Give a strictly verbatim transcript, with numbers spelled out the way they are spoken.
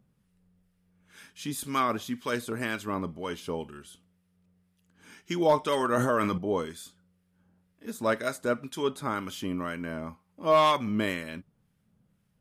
She smiled as she placed her hands around the boy's shoulders. He walked over to her and the boys. It's like I stepped into a time machine right now. Oh, man.